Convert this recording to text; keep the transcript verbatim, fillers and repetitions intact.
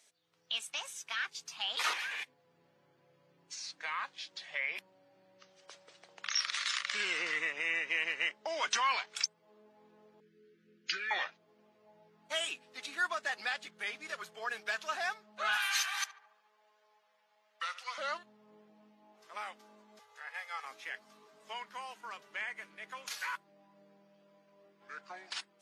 Is this Scotch tape? Scotch tape? Oh, a Dalek! Dalek! Hey, did you hear about that magic baby that was born in Bethlehem? Bethlehem? Hello? Uh, hang on, I'll check. Phone call for a bag of nickels? Nickels?